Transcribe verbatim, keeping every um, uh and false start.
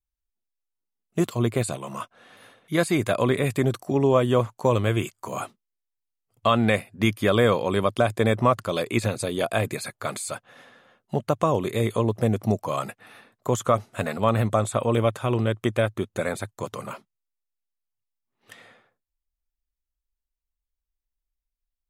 Nyt oli kesäloma, ja siitä oli ehtinyt kulua jo kolme viikkoa. Anne, Dick ja Leo olivat lähteneet matkalle isänsä ja äitinsä kanssa, mutta Pauli ei ollut mennyt mukaan, koska hänen vanhempansa olivat halunneet pitää tyttärensä kotona.